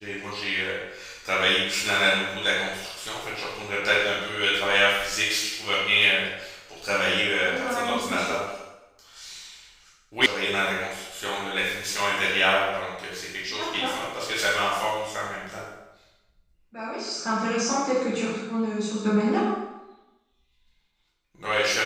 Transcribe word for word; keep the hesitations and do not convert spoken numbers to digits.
Et moi, j'ai euh, travaillé aussi dans la, au niveau de la construction. En fait, je retournerais peut-être un peu euh, travailleur physique si je trouve rien euh, pour travailler euh, à partir de l'ordinateur. Oui, travailler dans la construction, de la finition intérieure, donc euh, c'est quelque chose qui est fun parce que ça met en forme ça en même temps. Bah oui, ce serait intéressant peut-être que tu retournes sur ce domaine-là. Ouais, je